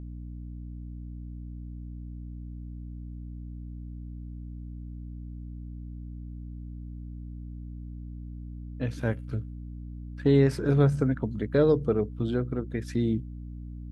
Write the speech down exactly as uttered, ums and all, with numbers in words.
Exacto. Sí, es, es bastante complicado, pero pues yo creo que sí.